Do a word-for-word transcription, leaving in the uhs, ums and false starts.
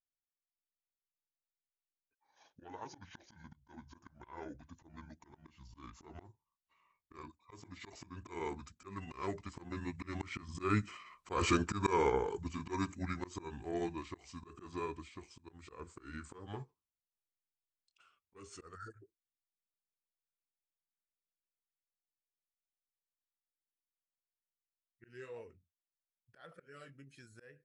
وعلى حسب الشخص اللي انت بتذاكر معاه وبتفهم منه الكلام ماشي ازاي، فاهمة؟ يعني حسب الشخص اللي انت بتتكلم معاه وبتفهم منه الدنيا ماشية ازاي، فعشان كده بتقدري تقولي مثلا اه ده الشخص ده كذا، ده الشخص ده مش عارفة ايه، فاهمة؟ بس يعني حاجة. الاي اي، انت عارف الاي اي بيمشي ازاي؟